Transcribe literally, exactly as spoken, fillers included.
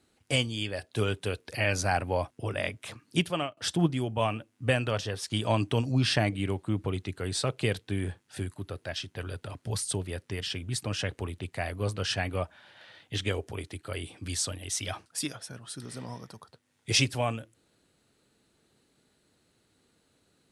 ennyi évet töltött elzárva Oleg. Itt van a stúdióban Bendarzsevszkij Anton, újságíró, külpolitikai szakértő, főkutatási területe a posztszovjet térség biztonságpolitikája, gazdasága és geopolitikai viszonyai. Szia! Szia, szervusz, üdvözlöm a hallgatókat! És itt van